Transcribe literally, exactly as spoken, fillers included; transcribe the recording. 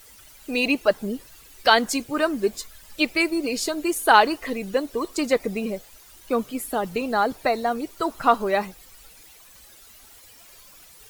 ਮੇਰੀ ਪਤਨੀ ਕਾਂਚੀਪੁਰਮ ਵਿੱਚ ਕਿਤੇ ਵੀ ਰੇਸ਼ਮ ਦੀ ਸਾੜੀ ਖ਼ਰੀਦਣ ਤੋਂ ਝਿਜਕਦੀ ਹੈ ਕਿਉਂਕਿ ਸਾਡੇ ਨਾਲ ਪਹਿਲਾਂ ਵੀ ਧੋਖਾ ਹੋਇਆ ਹੈ।